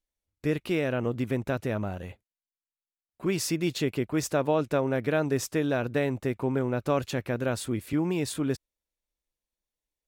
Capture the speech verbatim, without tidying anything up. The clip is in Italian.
Perché erano diventate amare? Qui si dice che questa volta una grande stella ardente come una torcia cadrà sui fiumi e sulle